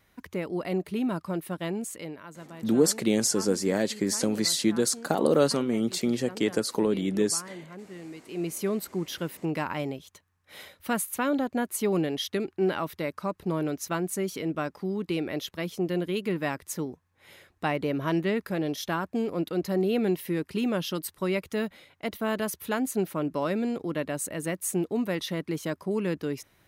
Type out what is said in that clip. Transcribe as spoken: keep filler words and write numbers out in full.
Duas crianças asiáticas estão vestidas calorosamente em jaquetas coloridas. Fast zweihundert Nationen stimmten auf der COP neunundzwanzig in Baku dem entsprechenden Regelwerk zu. Bei dem Handel können Staaten und Unternehmen für Klimaschutzprojekte, etwa das Pflanzen von Bäumen oder das Ersetzen umweltschädlicher Kohle durch